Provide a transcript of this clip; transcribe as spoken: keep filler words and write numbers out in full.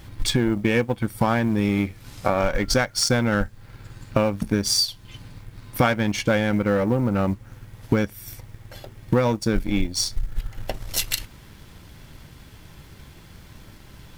to be able to find the uh, exact center of this five inch diameter aluminum with relative ease.